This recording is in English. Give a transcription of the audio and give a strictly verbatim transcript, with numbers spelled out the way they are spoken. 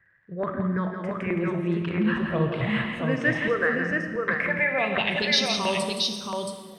What not to do with a vegan. Okay. So there's this woman. There's this woman. I could be wrong, but I think she's called. I think she's called